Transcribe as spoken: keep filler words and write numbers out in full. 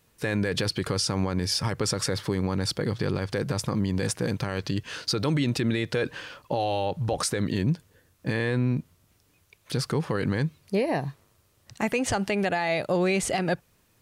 understand that just because someone is hyper successful in one aspect of their life, that does not mean that's the entirety. So don't be intimidated or box them in, and just go for it, man. Yeah. I think something that I always am